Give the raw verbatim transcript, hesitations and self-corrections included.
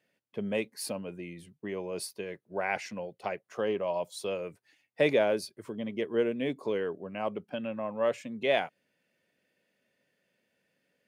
to make some of these realistic, rational type trade-offs of, hey guys, if we're going to get rid of nuclear, we're now dependent on Russian gas.